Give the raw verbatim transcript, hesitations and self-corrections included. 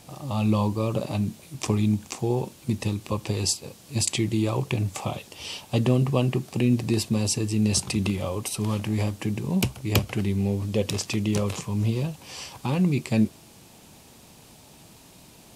uh, logger and for info with help of std out and file. I don't want to print this message in std out, so what we have to do, we have to remove that std out from here, and we can